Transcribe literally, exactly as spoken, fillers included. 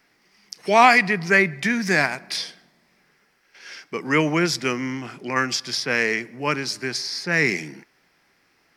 Why did they do that? But real wisdom learns to say, what is this saying?